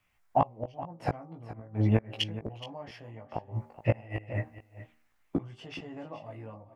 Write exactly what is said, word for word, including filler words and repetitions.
Abi o zaman temelde dönmemiz gerekecek. O zaman şey yapalım. Eee ülke şeylerini ayıralım.